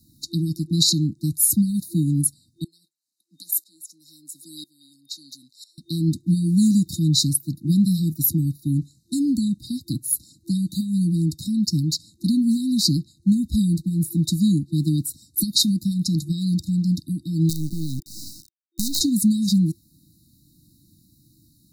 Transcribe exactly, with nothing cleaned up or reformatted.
a recognition that smartphones are not best placed in the hands of very, very young children. And we're really conscious that when they have the smartphone in their pockets, they are carrying around content that in reality no parent wants them to view, whether it's sexual content, violent content, or online bullying. As she was noting